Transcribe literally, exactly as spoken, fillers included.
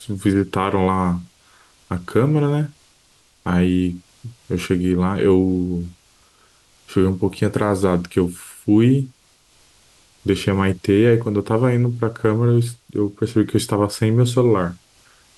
visitaram lá a Câmara, né? Aí eu cheguei lá, eu cheguei um pouquinho atrasado, que eu fui, deixei a Maitê, aí quando eu tava indo pra Câmara, eu, es- eu percebi que eu estava sem meu celular.